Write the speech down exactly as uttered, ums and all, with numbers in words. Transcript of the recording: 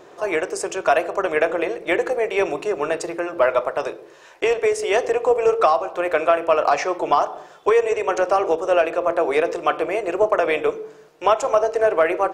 எடுத்து சென்று கரைக்கப்படும் இடங்களில் எடுக்க வேண்டிய முக்கிய முன்னெச்சரிக்கைகள் வழங்கப்பட்டது. இதில் பேசிய திருக்கோவிலூர் காவல்துறை கண்காணிப்பாளர் அசோக் குமார், உயர்நீதிமன்றத்தால் ஒப்புதல் அளிக்கப்பட்ட உயரத்தில் மட்டுமே நிறுவப்பட வேண்டும், மற்ற மதத்தினர் வழிபாட்டு